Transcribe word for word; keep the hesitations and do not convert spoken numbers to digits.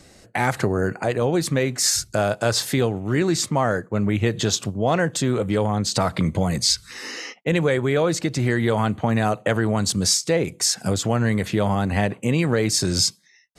afterward, it always makes uh, us feel really smart when we hit just one or two of Johan's talking points. Anyway, we always get to hear Johan point out everyone's mistakes. I was wondering if Johan had any races